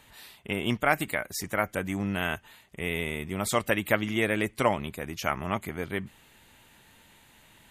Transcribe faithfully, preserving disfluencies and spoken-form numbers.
Eh, in pratica si tratta di una, eh, di una sorta di cavigliera elettronica, diciamo, no? Che verrebbe